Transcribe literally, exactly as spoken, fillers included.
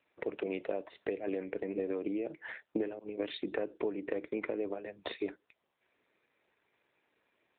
oportunitats per a l'emprenedoria de la Universitat Politècnica de València.